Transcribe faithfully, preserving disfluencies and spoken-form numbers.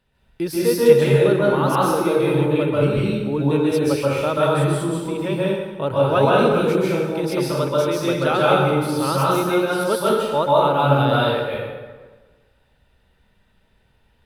इससे चेहरे पर मास्क लगे होने पर भी बोलने में स्पष्टता महसूस होती है और हवाई प्रदूषण के संपर्क से बचा के सांस लेना स्वच्छ और आरामदायक है।